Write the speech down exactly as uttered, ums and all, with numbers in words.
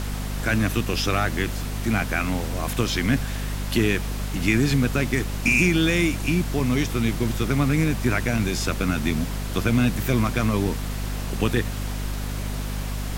κάνει αυτό το σράγ, τι να κάνω, αυτός είμαι, και γυρίζει μετά και ή λέει ή υπονοεί στον Ιβκόβιτς. Το θέμα δεν είναι τι θα κάνετε εσείς απέναντί μου, το θέμα είναι τι θέλω να κάνω εγώ. Οπότε